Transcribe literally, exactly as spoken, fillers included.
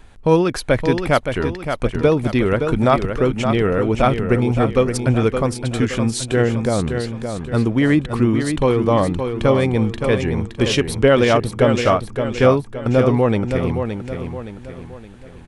Hull expected Hull capture, expected but Belvidera could not approach nearer without bringing her boats under the Constitution's stern guns, and the wearied crews toiled on, towing and kedging, the ships barely out of gunshot, till another morning came.